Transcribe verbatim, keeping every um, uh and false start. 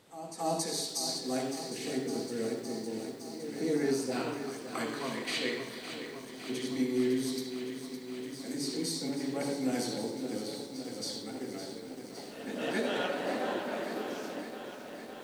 Artists like the shape of the three. Here is that iconic shape which is being used, and it's instantly recognizable.